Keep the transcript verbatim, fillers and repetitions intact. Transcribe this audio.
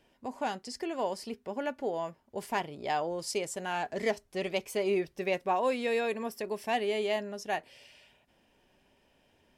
Vad skönt det skulle vara att slippa hålla på och färga och se sina rötter växa ut. Du vet bara oj oj oj, nu måste jag gå och färga igen och sådär.